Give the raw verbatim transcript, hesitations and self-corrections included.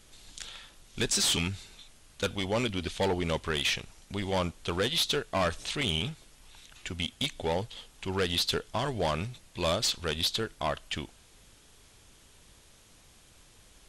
Let's assume that we want to do the following operation. We want the register R three to be equal to register R one plus register R two.